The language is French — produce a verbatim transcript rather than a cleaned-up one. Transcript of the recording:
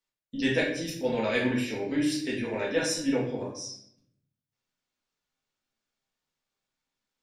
Il est actif pendant la Révolution russe et durant la guerre civile en province.